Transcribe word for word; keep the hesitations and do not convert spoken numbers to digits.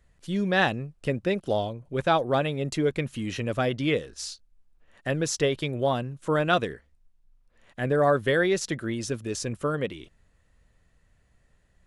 Few men can think long without running into a confusion of ideas and mistaking one for another, and there are various degrees of this infirmity.